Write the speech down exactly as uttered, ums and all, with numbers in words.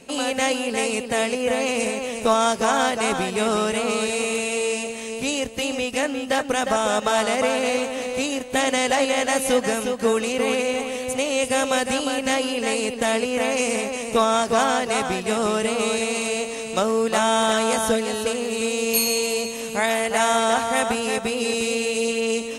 മദീനയിലെ തളിരേ ത്വാഹ നബിയോരേ കീർത്തി മികந்த പ്രഭാമലരേ കീർത്തനലയന സുഖം കുളിരേ സ്നേഹ മദീനയിലെ തളിരേ ത്വാഹ നബിയോരേ മൗലായ സ്വല്ലി അലാ ഹബീബി